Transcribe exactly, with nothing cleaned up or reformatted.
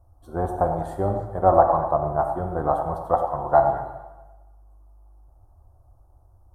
de esta emisión era la contaminación de las muestras con uranio.